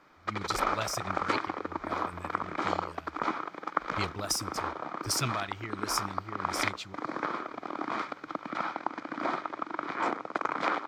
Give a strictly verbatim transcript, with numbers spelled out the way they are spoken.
you would just bless it and break it, Lord God, and that it would be, uh, be a blessing to, to somebody here listening here in the sanctuary.